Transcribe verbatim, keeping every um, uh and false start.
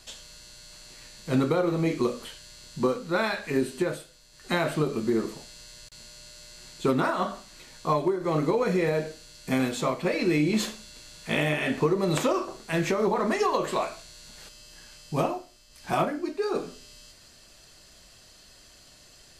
and the better the meat looks. But that is just absolutely beautiful. So now uh, we're going to go ahead and saute these and put them in the soup and show you what a meal looks like. Well, how did we do?